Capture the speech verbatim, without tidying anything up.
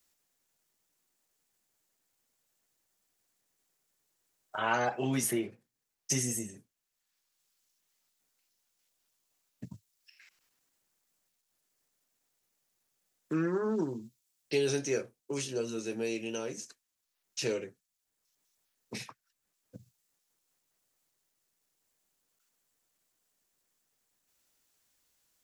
Ah, uy, sí. Sí, sí, sí, sí. Mm, tiene sentido. Uy, los dos de Medellín Ice. Chévere.